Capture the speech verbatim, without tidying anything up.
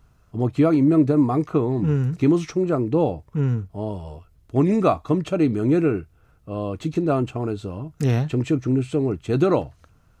뭐 기왕 임명된 만큼 음. 김은수 총장도 음. 어, 본인과 검찰의 명예를 어, 지킨다는 차원에서 예. 정치적 중립성을 제대로